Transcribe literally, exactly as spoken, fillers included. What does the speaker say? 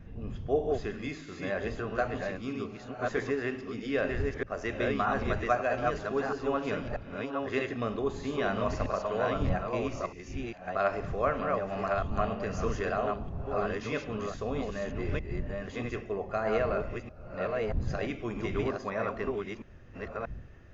uns poucos serviços, né? A gente não está conseguindo, com certeza a gente queria fazer bem mais, mas devagarinho as coisas vão alinhando. A gente mandou sim a nossa patroa, né, a Casey, para a reforma, né, uma manutenção geral. Ela tinha condições, né, de, de, de a gente colocar ela, ela sair para o interior com ela, tendo